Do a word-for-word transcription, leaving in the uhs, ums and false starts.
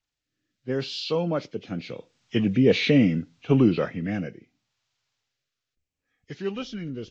There's so much potential, it'd be a shame to lose our humanity. If you're listening to this